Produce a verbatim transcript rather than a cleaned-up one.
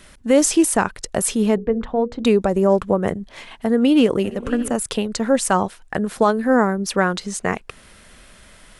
This he sucked, as he had been told to do by the old woman, and immediately the princess came to herself and flung her arms round his neck.